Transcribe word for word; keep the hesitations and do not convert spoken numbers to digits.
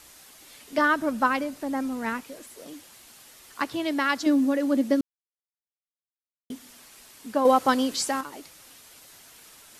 God provided for them miraculously. I can't imagine what it would have been like to go up on each side.